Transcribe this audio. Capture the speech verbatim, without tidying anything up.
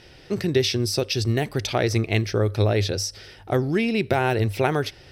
Conditions such as necrotizing enterocolitis, a really bad inflammatory